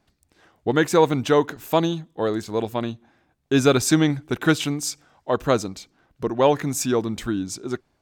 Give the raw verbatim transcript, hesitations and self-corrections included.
What makes the elephant joke funny, or at least a little funny, is that assuming that Christians are present, but well concealed in trees, is a